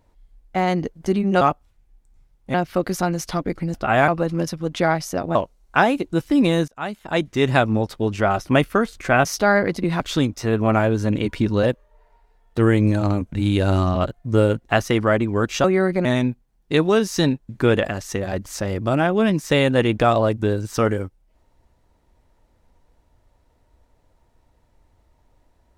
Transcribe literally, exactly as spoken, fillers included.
And did you not uh, focus on this topic in this I with multiple drafts? So well, I the thing is, I I did have multiple drafts. My first draft start, or did you actually did when I was in A P Lit during uh, the uh, the essay writing workshop. Oh, you were gonna. And it wasn't good essay, I'd say, but I wouldn't say that it got like the sort of